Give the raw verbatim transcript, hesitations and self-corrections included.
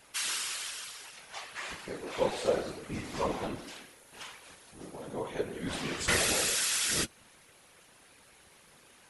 Okay, with both sides of the bead broken, I'm going to go ahead and use the example.